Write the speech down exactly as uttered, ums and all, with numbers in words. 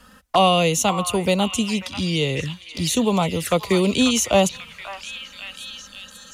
og øh, sammen med to venner, de gik i, øh, i supermarkedet for at købe en is, og jeg